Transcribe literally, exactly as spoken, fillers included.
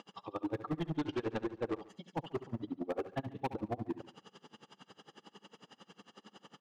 La commune de Gênes avait alors six cent soixante-dix bourgades, indépendamment des